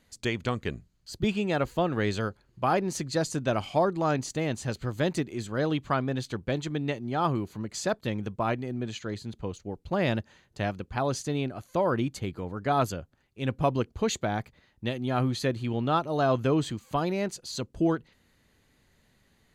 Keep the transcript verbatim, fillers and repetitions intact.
It's Dave Duncan. Speaking at a fundraiser, Biden suggested that a hardline stance has prevented Israeli Prime Minister Benjamin Netanyahu from accepting the Biden administration's post-war plan to have the Palestinian Authority take over Gaza. In a public pushback, Netanyahu said he will not allow those who finance, support,